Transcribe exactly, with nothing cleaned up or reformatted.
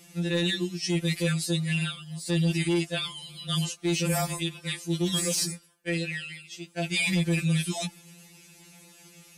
Padre di luci perché ha segnato un segno di vita, un auspicio rapido del futuro per i cittadini, per noi tutti.